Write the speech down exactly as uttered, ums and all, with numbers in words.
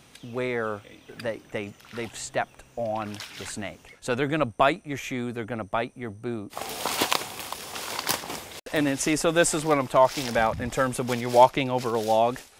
where they, they, they've stepped on the snake. So they're gonna bite your shoe, they're gonna bite your boot. And then see, so this is what I'm talking about in terms of when you're walking over a log